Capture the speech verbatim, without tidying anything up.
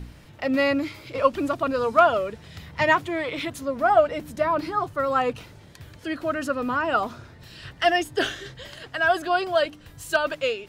and then it opens up onto the road. And after it hits the road, it's downhill for like three quarters of a mile. And I, st and I was going like sub eight.